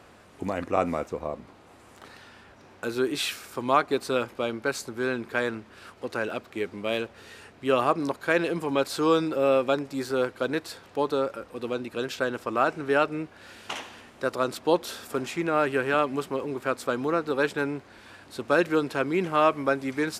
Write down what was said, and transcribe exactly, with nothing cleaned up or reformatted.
um einen Plan mal zu haben? Also ich vermag jetzt äh, beim besten Willen kein Urteil abgeben, weil wir haben noch keine Information, äh, wann diese Granitborde äh, oder wann die Granitsteine verladen werden. Der Transport von China hierher muss man ungefähr zwei Monate rechnen. Sobald wir einen Termin haben, wann die wenigstens